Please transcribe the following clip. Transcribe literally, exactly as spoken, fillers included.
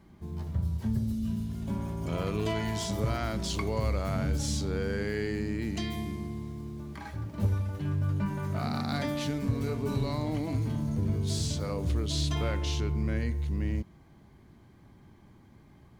At least that's what I say. I can live alone. Self-respect should make me